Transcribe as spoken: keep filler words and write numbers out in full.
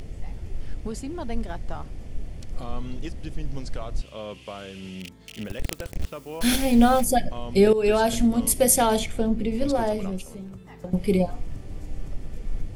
Wo sind wir denn gerade da? Ähm, jetzt befinden wir uns gerade äh, beim im Elektrotechniklabor. Ai, nossa, um, eu, eu acho muito especial, acho que foi um privilégio, assim, como criança.